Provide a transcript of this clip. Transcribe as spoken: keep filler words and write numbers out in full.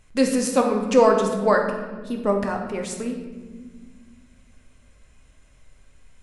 This is some of George's work, he broke out fiercely.